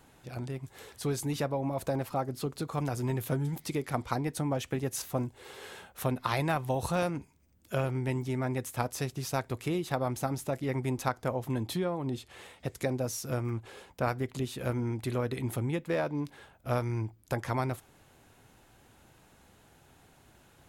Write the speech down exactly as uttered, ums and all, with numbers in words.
anlegen. So ist es nicht, aber um auf deine Frage zurückzukommen, also eine vernünftige Kampagne zum Beispiel jetzt von, von einer Woche, ähm, wenn jemand jetzt tatsächlich sagt, okay, ich habe am Samstag irgendwie einen Tag der offenen Tür und ich hätte gern, dass ähm, da wirklich ähm, die Leute informiert werden, ähm, dann kann man auf